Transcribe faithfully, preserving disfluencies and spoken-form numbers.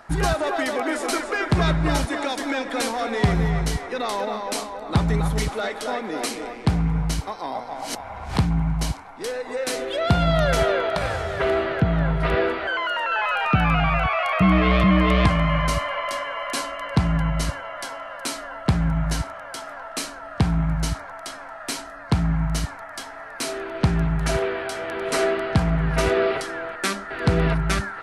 Clever people, this is the big bad music of milk and honey. You know, nothing sweet like honey. Uh-uh. Yeah, yeah, yeah.